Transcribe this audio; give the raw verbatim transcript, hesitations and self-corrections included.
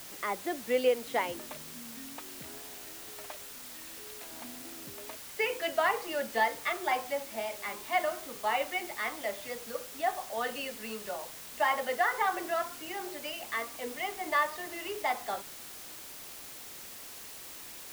adds a brilliant shine. Say goodbye to your dull and lifeless hair and hello to vibrant and luscious look you have always dreamed of. Try the Bajaj Almond Drops Serum today and embrace the natural beauty that comes.